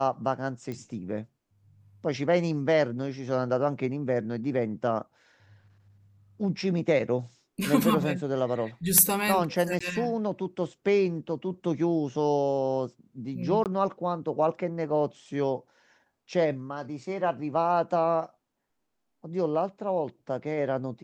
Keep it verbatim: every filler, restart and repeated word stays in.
vacanze estive. Poi ci vai in inverno, io ci sono andato anche in inverno e diventa un cimitero, nel vero Vabbè, senso della parola. No, non c'è giustamente, nessuno, tutto spento, tutto chiuso. Di mm, giorno alquanto qualche negozio c'è, ma di sera arrivata. Oddio, l'altra volta che erano